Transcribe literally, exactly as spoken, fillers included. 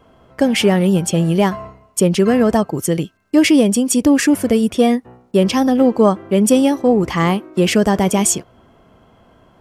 更是让人眼前一亮，简直温柔到骨子里。又是眼睛极度舒服的一天，演唱的路过人间烟火舞台也受到大家喜欢。